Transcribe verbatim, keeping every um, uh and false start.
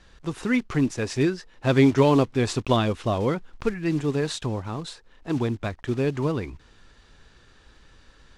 The three princesses, having drawn up their supply of flour, put it into their storehouse, and went back to their dwelling.